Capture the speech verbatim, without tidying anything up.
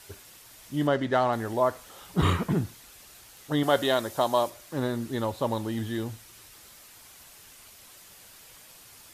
You might be down on your luck, or you might be on the come up, and then, you know, someone leaves you.